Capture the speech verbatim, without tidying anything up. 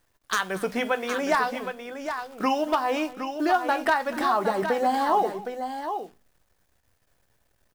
อ่านหนังสือพิมพ์วันนี้หรือยังวันนี้หรือยังรู้ไหมรู้เรื่องนั้นกลายเป็นข่าวใหญ่ไปแล้วไปแล้ว